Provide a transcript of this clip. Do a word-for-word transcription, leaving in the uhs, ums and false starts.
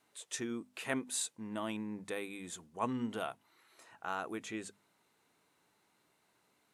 to Kemp's Nine Days Wonder, uh, which is